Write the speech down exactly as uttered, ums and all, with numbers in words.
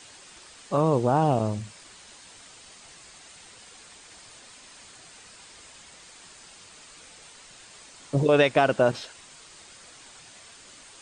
Oh, wow. Un juego de cartas.